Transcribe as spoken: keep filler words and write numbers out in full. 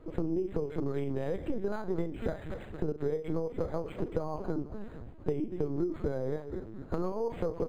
some neutral submarine there. It gives an added interest to the bridge and also helps to darken the, the roof area. And I'll also put